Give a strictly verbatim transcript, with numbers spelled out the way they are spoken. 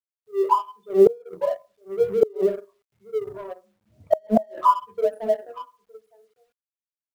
oxygen leaving, the oxygen leaving will move on. And then oxygen,